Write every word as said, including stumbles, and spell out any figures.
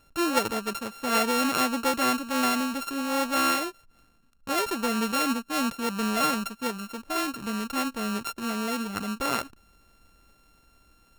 You wait ever till Friday, and I will go down to the landing to see her arrive." Both of them began to think he had been wrong to feel disappointed in the temper in which the young lady had been brought.